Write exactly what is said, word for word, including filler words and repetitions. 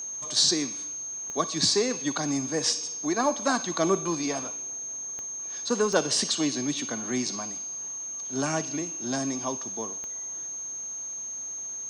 to save. What you save, you can invest. Without that, you cannot do the other. So those are the six ways in which you can raise money. Largely learning how to borrow.